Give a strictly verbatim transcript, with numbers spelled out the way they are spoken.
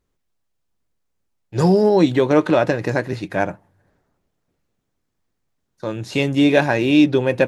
No, y yo creo que lo va a tener que sacrificar. Son cien gigas ahí, tú meter